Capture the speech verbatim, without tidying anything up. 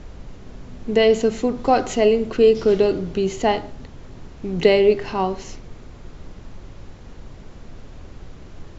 there is a food court selling Kuih Kodok beside Derrek's house